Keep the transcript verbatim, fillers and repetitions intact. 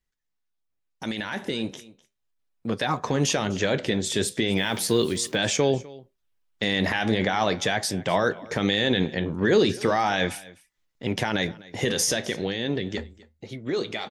I mean, I think without Quinshon Judkins just being absolutely special and having a guy like Jackson Dart come in and, and really thrive and kind of hit a second wind and get, he really got